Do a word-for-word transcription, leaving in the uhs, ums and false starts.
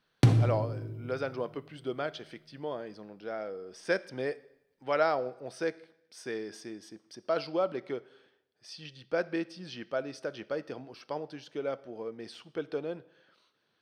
Alors, Lausanne joue un peu plus de matchs, effectivement, hein, ils en ont déjà euh, sept, mais voilà, on, on sait que c'est, c'est, c'est, c'est pas jouable et que si je dis pas de bêtises, j'ai pas les stats, j'ai pas été rem... je suis pas remonté jusque-là, pour, euh, mais sous Peltonen,